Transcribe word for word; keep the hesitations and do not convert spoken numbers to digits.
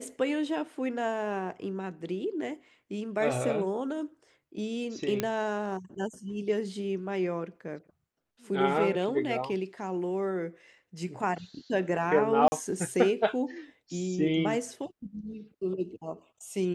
Espanha eu já fui na, em Madrid, né? E em Aham, Barcelona e, e sim. na, nas ilhas de Maiorca. Fui no Ah, que verão, né? legal. Aquele calor de quarenta Infernal. graus seco, e Sim. mas foi muito legal. Sim.